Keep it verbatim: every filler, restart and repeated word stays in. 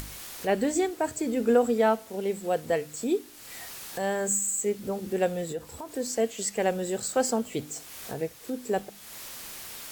La deuxième partie du Gloria pour les voix d'alti, euh, c'est donc de la mesure trente-sept jusqu'à la mesure soixante-huit, avec toute la